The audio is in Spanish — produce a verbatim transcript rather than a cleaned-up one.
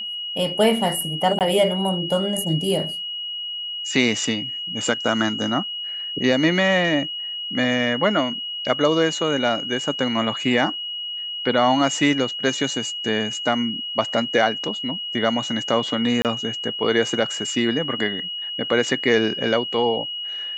eh, puede facilitar la vida en un montón de sentidos. Sí, sí, exactamente, ¿no? Y a mí me, me, bueno, aplaudo eso de la, de esa tecnología, pero aún así los precios este, están bastante altos, ¿no? Digamos en Estados Unidos este, podría ser accesible porque me parece que el, el auto